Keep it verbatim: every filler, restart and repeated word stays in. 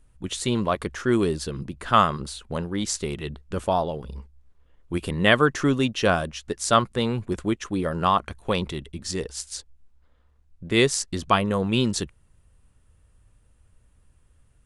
which seemed like a truism, becomes, when restated, the following: we can never truly judge that something with which we are not acquainted exists. This is by no means a